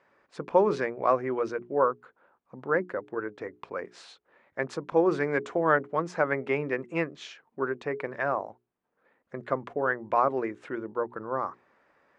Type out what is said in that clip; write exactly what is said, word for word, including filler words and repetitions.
Supposing, while he was at work, a breakup were to take place, and supposing the torrent, once having gained an inch, were to take an ell, and come pouring bodily through the broken rock.